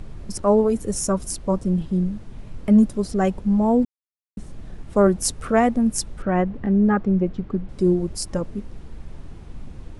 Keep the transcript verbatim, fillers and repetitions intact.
was always a soft spot in him, and it was like mold, for it spread and spread, and nothing that you could do would stop it.